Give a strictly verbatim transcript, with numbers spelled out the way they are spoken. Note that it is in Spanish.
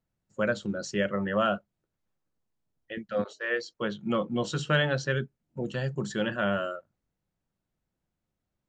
fueras una Sierra Nevada. Entonces, pues no, no se suelen hacer muchas excursiones a,